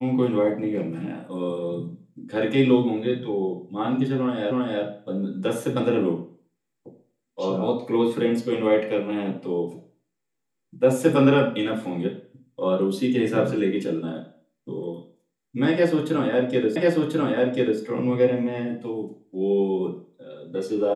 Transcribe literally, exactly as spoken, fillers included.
उनको इनवाइट नहीं करना है। अ, घर के ही लोग होंगे तो मान के चलो ना यार ना यार पन, दस से पंद्रह लोग। और अच्छा। बहुत क्लोज फ्रेंड्स को इनवाइट करना है तो दस से पंद्रह इनफ होंगे। और उसी के हिसाब से लेके चलना है। तो मैं क्या सोच रहा हूँ यार कि मैं क्या सोच रहा हूँ यार कि रेस्टोरेंट वगैरह में तो वो दस हजार